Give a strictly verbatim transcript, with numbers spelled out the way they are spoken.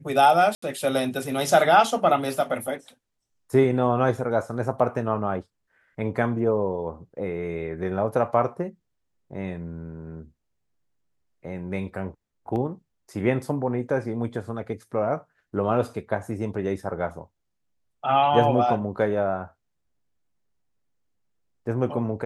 cuidadas, excelente. Si no hay sargazo, para mí está perfecto. Sí, no, no hay sargazo. En esa parte no, no hay. En cambio, eh, de la otra parte, en, en, en Cancún, si bien son bonitas y hay muchas zonas que explorar, lo malo es que casi siempre ya hay sargazo. Ya es Oh, muy vale. común que haya, ya es muy común que